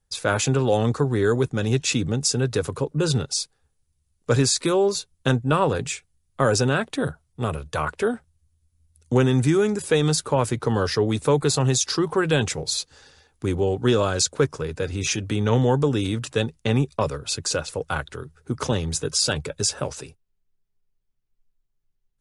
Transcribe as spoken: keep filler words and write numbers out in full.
He's fashioned a long career with many achievements in a difficult business. But his skills and knowledge are as an actor, not a doctor. When in viewing the famous coffee commercial we focus on his true credentials, we will realize quickly that he should be no more believed than any other successful actor who claims that Sanka is healthy.